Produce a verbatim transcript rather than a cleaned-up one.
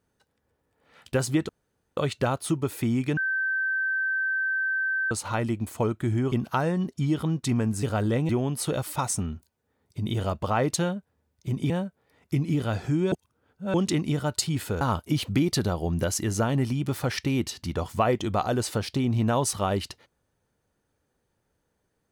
Das wird euch dazu befähigen, das heiligen Volk gehören, in allen ihren Dimensionen Länge zu erfassen, in ihrer Breite, in ihr, in ihrer Höhe und in ihrer Tiefe. Ja, ich bete darum, dass ihr seine Liebe versteht, die doch weit über alles Verstehen hinausreicht,